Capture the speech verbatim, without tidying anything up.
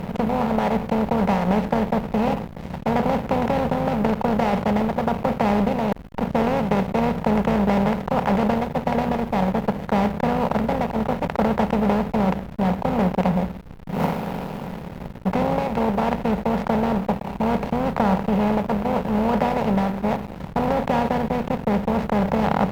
तो वो हमारे स्किन को डैमेज कर सकती है। एंड अपने स्किन केयर रूटीन में बिल्कुल भी ऐड करना है, मतलब आपको टेल भी नहीं। तो चलिए देखते हैं स्किन केयर ब्लेंडर्स को। आगे बढ़ने से पहले मेरे चैनल को सब्सक्राइब करो और बेल आइकन को हिट करो ताकि वीडियोस की नोटिफिकेशन आपको मिलती रहे। दिन में दो बार फेस वॉश करना बहुत ही काफ़ी है, मतलब वो मोर देन इनफ है। हम लोग क्या करते हैं कि फेस वॉश करते हैं